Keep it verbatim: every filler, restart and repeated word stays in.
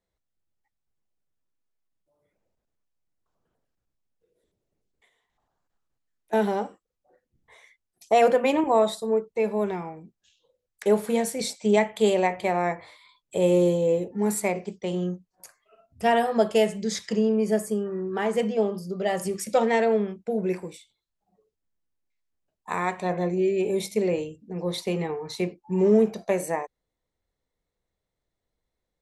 Aham. É, eu também não gosto muito de terror, não. Eu fui assistir aquela, aquela, é, uma série que tem, caramba, que é dos crimes, assim, mais hediondos do Brasil, que se tornaram públicos. Ah, aquela dali eu estilei, não gostei, não. Achei muito pesado.